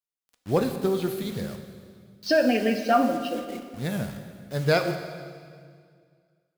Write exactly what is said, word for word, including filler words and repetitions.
What if those are female? Certainly, at least some of them should be. Yeah, and that would